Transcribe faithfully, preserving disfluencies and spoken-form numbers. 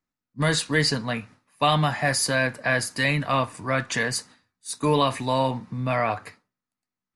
Most recently, Farmer has served as Dean of Rutgers School of Law Muroc.